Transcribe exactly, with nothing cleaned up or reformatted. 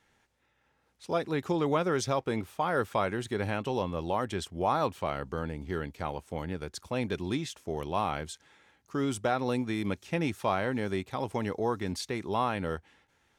Slightly cooler weather is helping firefighters get a handle on the largest wildfire burning here in California that's claimed at least four lives. Crews battling the McKinney fire near the California-Oregon state line are